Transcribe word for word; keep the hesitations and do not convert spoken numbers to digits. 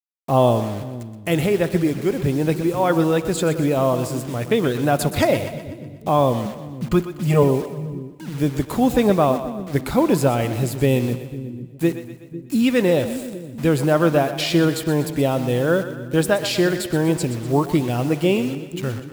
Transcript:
Um, and hey, that could be a good opinion. That could be, oh, I really like this, or that could be, oh, this is my favorite, and that's okay. Um, but, you know, the, the cool thing about the co-design has been that even if there's never that shared experience beyond there, there's that shared experience in working on the game. Sure.